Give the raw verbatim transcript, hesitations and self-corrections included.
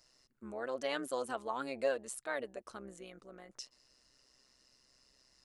Mortal damsels have long ago discarded the clumsy implement.